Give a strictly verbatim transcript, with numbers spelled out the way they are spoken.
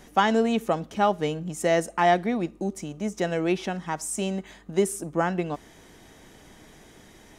Finally, from Kelvin, he says, I agree with Uti. This generation have seen this branding of